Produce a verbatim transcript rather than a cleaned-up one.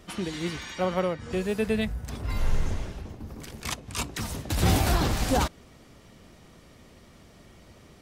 Easy. फटाफट फटाफट दे दे दे दे दे